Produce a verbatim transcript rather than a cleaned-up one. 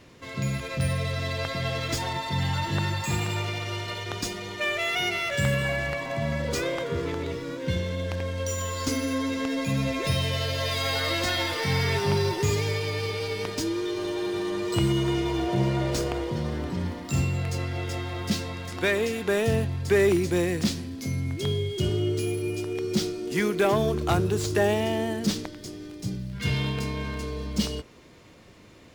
Baby, baby, you don't understand.